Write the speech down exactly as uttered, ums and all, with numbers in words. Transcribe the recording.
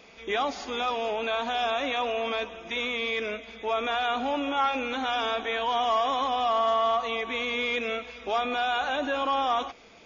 يصلونها يوم الدين وما هم عنها بغائبين. وما أدراك